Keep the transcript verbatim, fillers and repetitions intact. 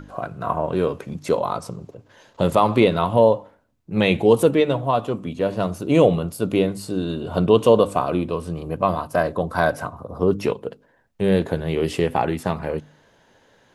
团，然后又有啤酒啊什么的，很方便。然后美国这边的话就比较像是，因为我们这边是很多州的法律都是你没办法在公开的场合喝酒的，因为可能有一些法律上还有